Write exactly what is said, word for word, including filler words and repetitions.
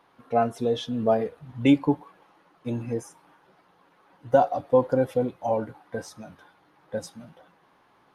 translation by D. Cook in his "The Apocryphal Old Testament".